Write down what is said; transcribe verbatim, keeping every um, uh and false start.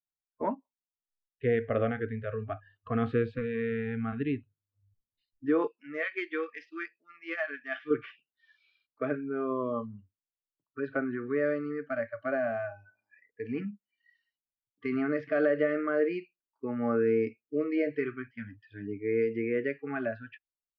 ¿Cómo? Que, perdona que te interrumpa. ¿Conoces eh, Madrid? Yo, mira que yo estuve un día allá porque cuando, pues cuando yo fui a venirme para acá, para Berlín, tenía una escala allá en Madrid como de un día entero prácticamente. O sea, llegué, llegué allá como a las ocho.